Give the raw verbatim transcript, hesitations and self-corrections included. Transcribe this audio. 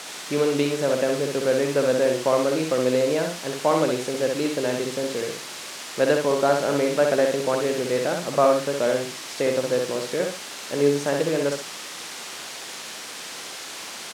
Human beings have attempted to predict the weather informally for millennia and formally since at least the nineteenth century. Weather forecasts are made by collecting quantitative data about the current state of the atmosphere and use a scientific understanding